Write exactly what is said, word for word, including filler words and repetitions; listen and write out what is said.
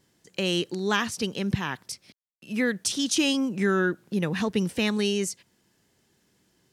a lasting impact. You're teaching, you're, you know, helping families